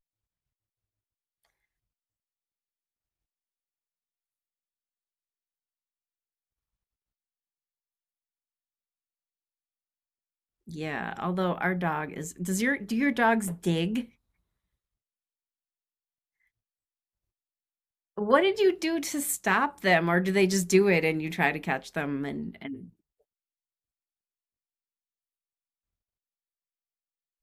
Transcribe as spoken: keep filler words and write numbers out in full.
Yeah, although our dog is, does your do your dogs dig? What did you do to stop them, or do they just do it and you try to catch them and and